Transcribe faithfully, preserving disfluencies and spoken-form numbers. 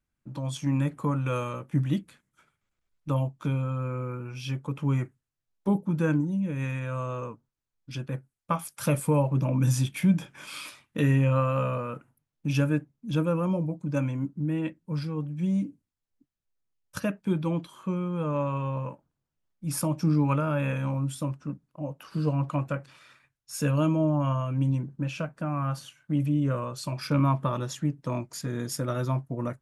dans une école euh, publique. Donc, euh, j'ai côtoyé beaucoup d'amis et euh, j'étais pas très fort dans mes études. Et euh, j'avais, j'avais vraiment beaucoup d'amis. Mais aujourd'hui, très peu d'entre eux, euh, ils sont toujours là et on, nous sommes tou- en- toujours en contact. C'est vraiment euh, minime. Mais chacun a suivi euh, son chemin par la suite. Donc, c'est, c'est la raison pour laquelle